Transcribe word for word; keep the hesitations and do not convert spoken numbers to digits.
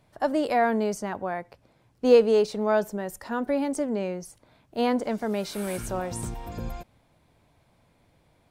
of the Aero News Network, the aviation world's most comprehensive news and information resource.